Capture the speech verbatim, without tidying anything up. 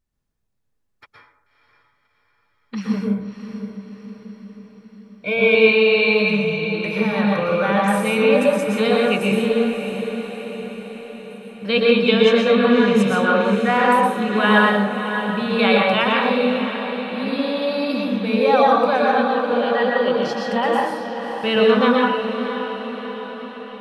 Eh, déjame acordar, series, creo que sí. Drake y Josh es una de mis favoritas. Igual vi a iCarly y veía otra, no me acuerdo, era algo de chicas, pero no me